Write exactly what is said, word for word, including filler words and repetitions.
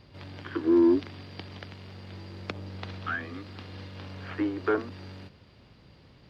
zwei, eins, sieben,